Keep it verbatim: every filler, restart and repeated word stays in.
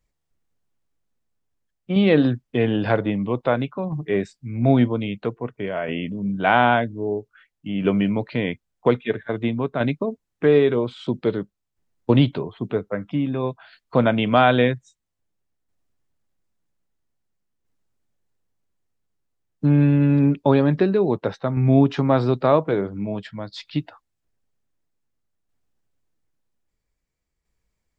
Y el, el jardín botánico es muy bonito porque hay un lago y lo mismo que cualquier jardín botánico, pero súper bonito, súper tranquilo, con animales. Mm, obviamente el de Bogotá está mucho más dotado, pero es mucho más chiquito.